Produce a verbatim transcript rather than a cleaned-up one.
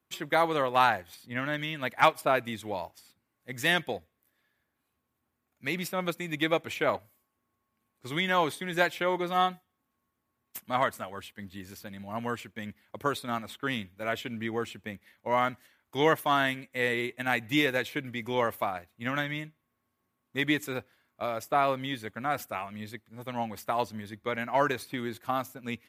worship God with our lives. You know what I mean? Like outside these walls. Example, maybe some of us need to give up a show. Because we know as soon as that show goes on, my heart's not worshiping Jesus anymore. I'm worshiping a person on a screen that I shouldn't be worshiping. Or I'm glorifying a an idea that shouldn't be glorified. You know what I mean? Maybe it's a, a style of music, or not a style of music, nothing wrong with styles of music, but an artist who is constantly